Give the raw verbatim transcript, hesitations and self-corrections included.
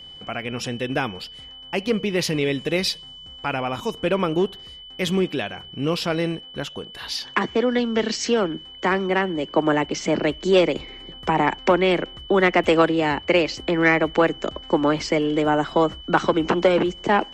Para que nos entendamos, hay quien pide ese nivel tres para Badajoz, pero Mangut es muy clara, no salen las cuentas. Hacer una inversión tan grande como la que se requiere para poner una categoría tres en un aeropuerto como es el de Badajoz, bajo mi punto de vista,